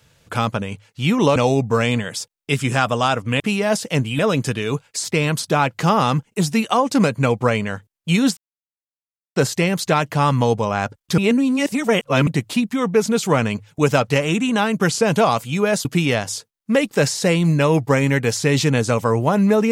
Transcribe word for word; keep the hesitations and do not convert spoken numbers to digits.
company, you look no-brainers. If you have a lot of P S and yelling to do, Stamps dot com is the ultimate no-brainer. Use the Stamps dot com mobile app to to keep your business running with up to eighty-nine percent off U S P S. Make the same no-brainer decision as over one million